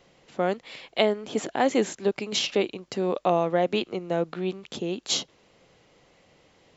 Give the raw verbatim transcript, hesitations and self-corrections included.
front, and his eyes is looking straight into a rabbit in a green cage.